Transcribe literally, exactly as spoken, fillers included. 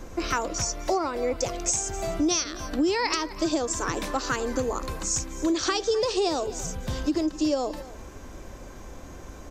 house or on your decks. Now, we are at the hillside behind the lots. When hiking the hills, you can feel